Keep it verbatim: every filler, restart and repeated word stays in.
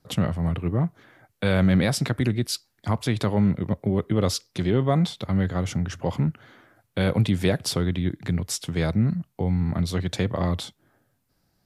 quatschen wir einfach mal drüber. Ähm, Im ersten Kapitel geht es hauptsächlich darum, über, über das Gewebeband, da haben wir gerade schon gesprochen, äh, und die Werkzeuge, die genutzt werden, um eine solche Tape Art